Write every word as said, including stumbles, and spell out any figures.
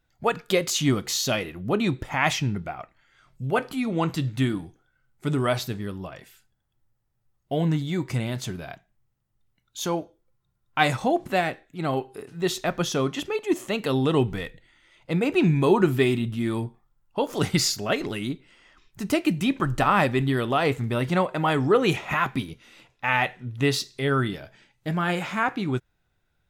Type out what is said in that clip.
What gets you excited? What are you passionate about? What do you want to do for the rest of your life? Only you can answer that. So I hope that, you know, this episode just made you think a little bit and maybe motivated you, hopefully slightly, to take a deeper dive into your life and be like, you know, am I really happy at this area? Am I happy with